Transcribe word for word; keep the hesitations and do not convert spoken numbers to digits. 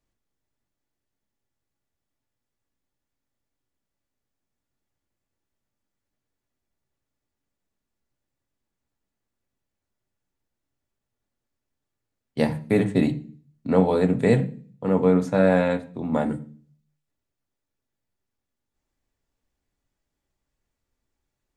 Ya, ¿qué preferís? ¿No poder ver o no poder usar tus manos?